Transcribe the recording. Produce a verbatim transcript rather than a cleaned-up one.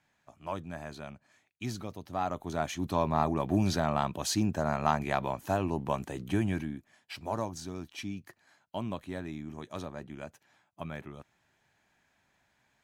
A nagy nehezen, izgatott várakozás jutalmául a bunzenlámpa színtelen lángjában fellobbant egy gyönyörű, smaragdzöld csík, annak jeléül, hogy az a vegyület, amelyről a